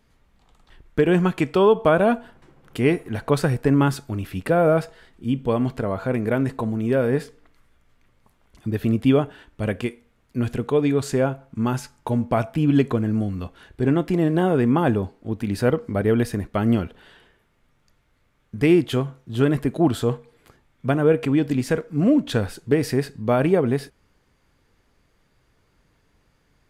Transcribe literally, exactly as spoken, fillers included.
Pero es más que todo para que las cosas estén más unificadas y podamos trabajar en grandes comunidades, en definitiva, para que nuestro código sea más compatible con el mundo. Pero no tiene nada de malo utilizar variables en español. De hecho, yo en este curso van a ver que voy a utilizar muchas veces variables